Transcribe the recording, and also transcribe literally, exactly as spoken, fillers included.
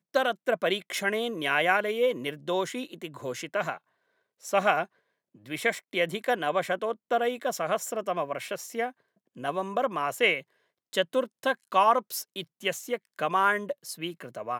उत्तरत्र परीक्षणे न्यायालये निर्दोषी इति घोषितः, सः द्विषष्ट्यधिकनवशतोत्तरैकसहस्रतमवर्षस्य नवम्बर् मासे चतुर्थ कार्प्स् इत्यस्य कमाण्ड् स्वीकृतवान्।